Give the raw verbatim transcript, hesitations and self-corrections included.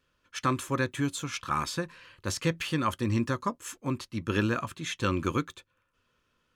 stand vor der Tür zur Straße, das Käppchen auf den Hinterkopf und die Brille auf die Stirn gerückt